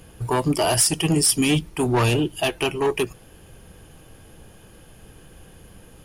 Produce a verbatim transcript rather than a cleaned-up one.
The acetone is made to boil at a low temperature.